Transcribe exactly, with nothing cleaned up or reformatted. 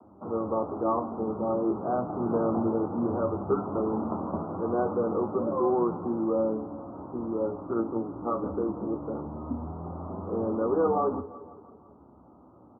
about the gospel by asking them, you know, do you have a church home? And that then opened the door to uh, to uh, spiritual conversation with them. And uh, we had a lot of